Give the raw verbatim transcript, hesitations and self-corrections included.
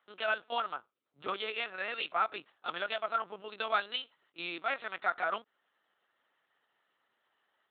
en qué dar forma. Yo llegué ready, papi. A mí lo que me pasaron fue un poquito de barniz y pues, se me cascaron.